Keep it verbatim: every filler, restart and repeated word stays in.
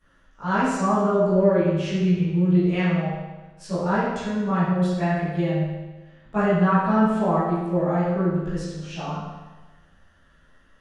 I saw no glory in shooting a wounded animal, so I turned my horse back again, but had not gone far before I heard the pistol shot.